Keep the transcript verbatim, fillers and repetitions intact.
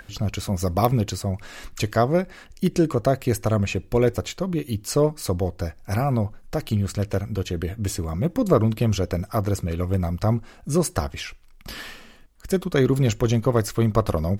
czy są zabawne, czy są ciekawe i tylko takie staramy się polecać Tobie i co sobotę rano taki newsletter do Ciebie wysyłamy, pod warunkiem, że ten adres mailowy nam tam zostawisz. Chcę tutaj również podziękować swoim patronom,